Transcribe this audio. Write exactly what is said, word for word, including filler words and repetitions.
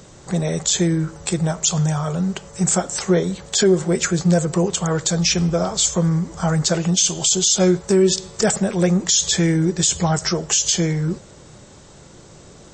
Been here two kidnaps on the island, in fact three, two of which was never brought to our attention, but that's from our intelligence sources. So there is definite links to the supply of drugs to